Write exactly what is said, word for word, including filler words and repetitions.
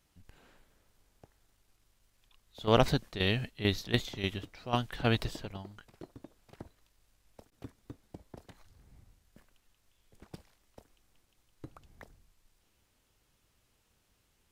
So what I have to do is literally just try and carry this along.